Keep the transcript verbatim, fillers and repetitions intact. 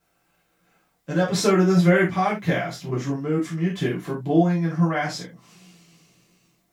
An episode of this very podcast was removed from YouTube for bullying and harassing.